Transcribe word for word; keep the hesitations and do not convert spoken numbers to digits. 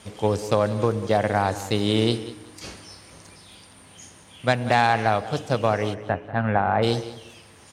กุศลบุญญาราศีบรรดาเหล่าพุทธบริษัททั้งหลาย